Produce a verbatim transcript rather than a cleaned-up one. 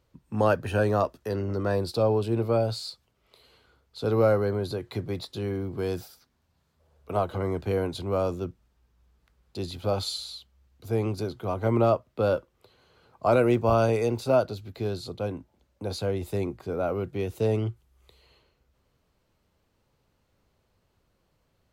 might be showing up in the main Star Wars universe. So there were rumours that it could be to do with an upcoming appearance in one of the Disney Plus things that's coming up, but I don't really buy into that just because I don't necessarily think that that would be a thing.